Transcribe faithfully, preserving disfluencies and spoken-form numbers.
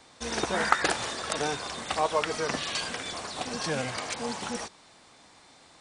Hadi. Al bakalım.